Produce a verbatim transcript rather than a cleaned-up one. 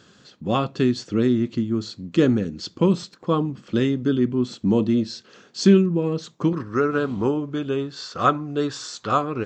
Vates Thraecius gemens postquam flebilibus modis silvas currere mobiles amne stare.